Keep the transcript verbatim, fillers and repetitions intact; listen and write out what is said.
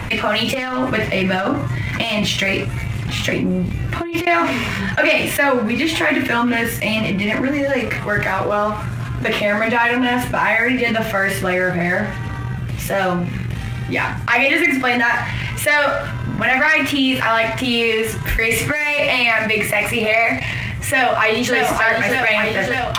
a ponytail with a bow and straight, straightened ponytail. Okay, so we just tried to film this and it didn't really like work out well. The camera died on us, but I already did the first layer of hair. So yeah, I can just explain that. So whenever I tease, I like to use Free Spray and Big Sexy Hair. So I usually so start I usually, by spraying with the